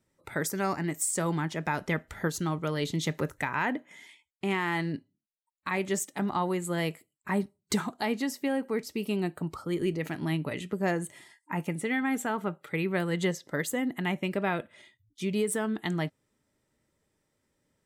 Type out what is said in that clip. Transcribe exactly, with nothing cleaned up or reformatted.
personal and it's so much about their personal relationship with God. And I just am always like, I don't, I just feel like we're speaking a completely different language because I consider myself a pretty religious person. And I think about Judaism and like